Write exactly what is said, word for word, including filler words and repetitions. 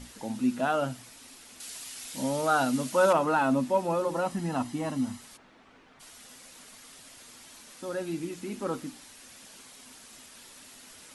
complicada. Hola, no puedo hablar, no puedo mover los brazos ni las piernas. Sobreviví, sí, pero si...